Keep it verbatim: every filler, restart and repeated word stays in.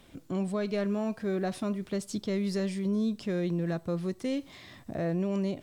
On voit également que la fin du plastique à usage unique, euh, il ne l'a pas voté. Euh, nous, on est